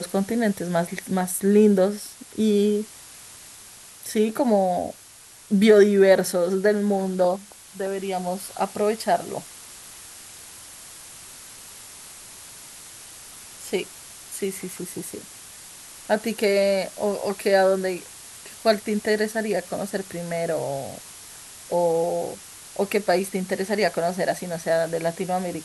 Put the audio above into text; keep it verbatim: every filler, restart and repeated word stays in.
continentes más, más lindos y sí, como biodiversos del mundo. Deberíamos aprovecharlo. Sí, sí, sí, sí, sí, sí. ¿A ti qué, o, o qué, a dónde, cuál te interesaría conocer primero o, o, o qué país te interesaría conocer así no sea de Latinoamérica?